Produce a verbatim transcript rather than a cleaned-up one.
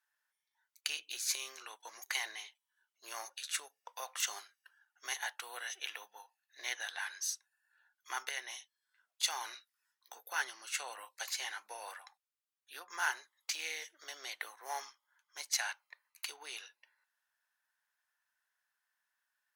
ki i cing lobo mukene nyo i cuk okson me atura i lobo Netherlands ma bene con gukwanyo mucoro pa cent aboro. Yub man tye me medo rwom me cat ki wil.